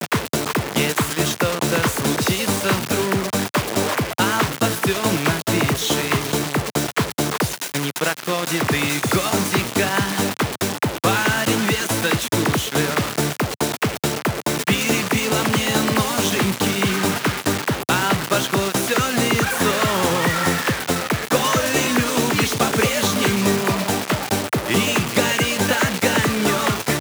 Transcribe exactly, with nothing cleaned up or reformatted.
Если что-то случится вдруг, обо всем напиши. Не проходит и годика, парень весточку шлет. Перебила мне ноженьки, обожгло все лицо. Коли любишь по-прежнему и горит огонек,